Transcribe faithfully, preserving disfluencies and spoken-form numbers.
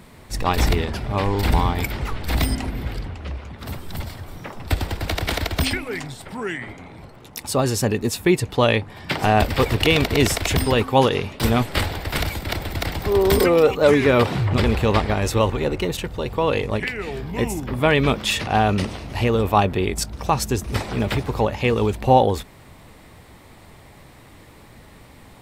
This guy's here. Oh my. Killing spree. So as I said, it, it's free to play, uh, but the game is triple A quality, you know? Uh, there we go. I'm not going to kill that guy as well, but yeah, the game's triple A quality. Like, it's very much um, Halo vibe-y. It's classed as, you know, people call it Halo with portals.